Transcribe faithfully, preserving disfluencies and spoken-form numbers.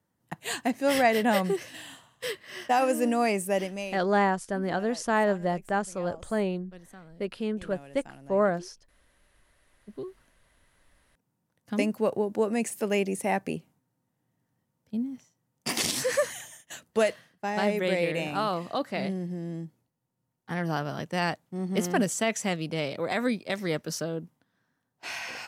I feel right at home. That was the noise that it made. At last, on the other side of that desolate else, plain, they came to a thick forest. Like. Think what, what what makes the ladies happy? Penis. But vibrating. Oh, okay. Mm-hmm. I never thought about it like that. Mm-hmm. It's been a sex-heavy day, or every every episode.